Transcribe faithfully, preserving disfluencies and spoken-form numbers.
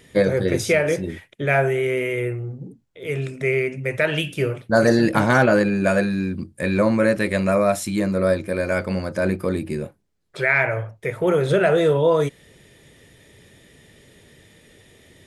los El- el- sí, especiales, sí. la de mm, el de metal líquido, La que del, se- ajá, la del, la del el hombre este que andaba siguiéndolo a él, que le era como metálico líquido. claro, te juro que yo la veo hoy